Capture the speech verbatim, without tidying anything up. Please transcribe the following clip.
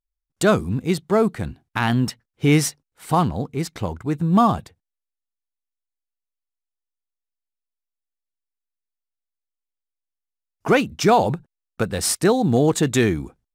dome is broken and his funnel is clogged with mud. Great job, but there's still more to do.